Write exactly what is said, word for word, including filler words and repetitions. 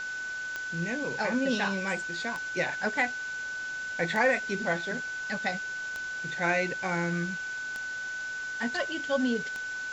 No, oh, I mean the like the shot. Yeah. Okay. I tried acupressure. Okay. I tried, um... I thought you told me you